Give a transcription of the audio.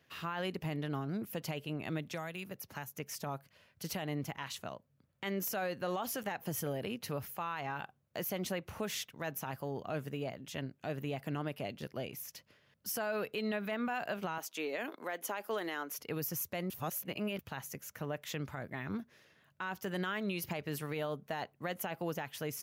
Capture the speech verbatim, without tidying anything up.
highly dependent on for taking a majority of its plastic stock to turn into asphalt. And so the loss of that facility to a fire essentially pushed REDcycle over the edge, and over the economic edge at least. So in November of last year, REDcycle announced it was suspending its plastics collection program after the Nine newspapers revealed that REDcycle was actually